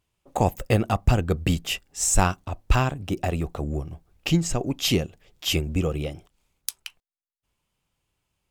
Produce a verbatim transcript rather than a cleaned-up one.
Koth en apar gabich saa apar gi ariyo kawuono. Kiny saa auchiel chieng' biro rieny.